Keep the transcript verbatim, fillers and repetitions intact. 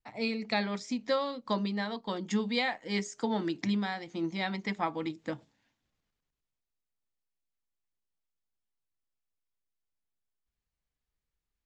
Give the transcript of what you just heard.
El calorcito combinado con lluvia es como mi clima definitivamente favorito.